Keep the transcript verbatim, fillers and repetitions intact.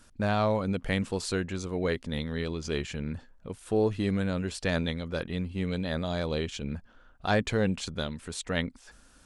Now, in the painful surges of awakening realization, of full human understanding of that inhuman annihilation, I turned to them for strength.